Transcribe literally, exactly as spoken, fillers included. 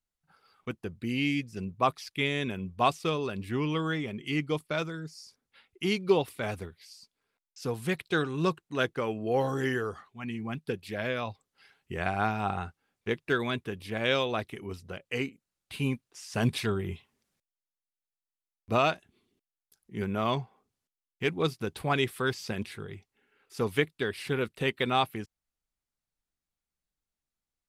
with the beads and buckskin and bustle and jewelry and eagle feathers. Eagle feathers. So Victor looked like a warrior when he went to jail. Yeah, Victor went to jail like it was the eighteenth century. But, you know, it was the twenty-first century. So Victor should have taken off his